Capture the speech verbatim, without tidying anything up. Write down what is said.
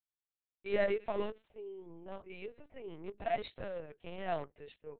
E aí falou assim, não, isso assim, me empresta quinhentos pra eu